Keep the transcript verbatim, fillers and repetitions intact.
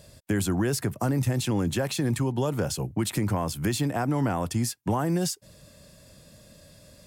There's a risk of unintentional injection into a blood vessel, which can cause vision abnormalities, blindness,